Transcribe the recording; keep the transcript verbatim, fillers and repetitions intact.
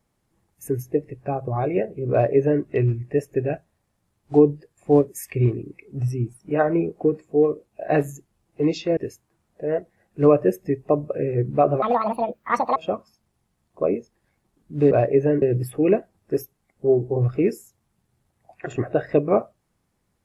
السنسيتيفيتي بتاعته عالية، يبقى إذا التست ده good for screening disease، يعني good for as initial test. تمام، اللي هو تيست يطبق بقدر اعمله على مثلا عشرة آلاف شخص كويس، بيبقى اذا بسهولة تيست ورخيص، مش محتاج خبرة،